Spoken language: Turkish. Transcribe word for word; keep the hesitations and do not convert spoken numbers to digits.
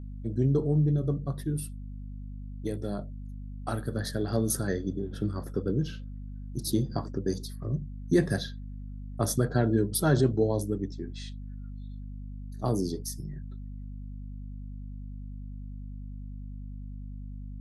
Günde on bin adım atıyorsun ya da arkadaşlarla halı sahaya gidiyorsun haftada bir, iki, haftada iki falan. Yeter. Aslında kardiyo bu. Sadece boğazda bitiyor iş. Az yiyeceksin yani.